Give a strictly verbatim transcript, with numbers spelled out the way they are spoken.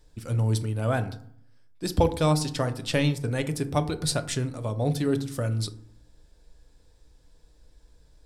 annoys me no end. This podcast is trying to change the negative public perception of our multi-roted friends